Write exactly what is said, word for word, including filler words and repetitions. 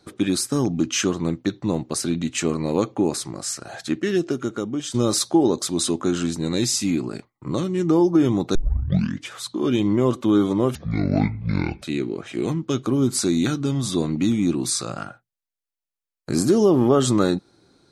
перестал быть черным пятном посреди черного космоса. Теперь это, как обычно, осколок с высокой жизненной силой. Но недолго ему так быть. Вскоре мертвые вновь наводнят его, и он покроется ядом зомби-вируса. Сделав важное